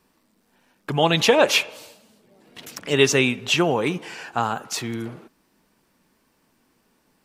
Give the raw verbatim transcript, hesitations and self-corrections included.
Good morning, church. It is a joy uh, to